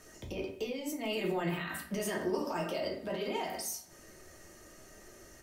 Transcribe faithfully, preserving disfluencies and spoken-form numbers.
It is negative one half. It doesn't look like it, but it is.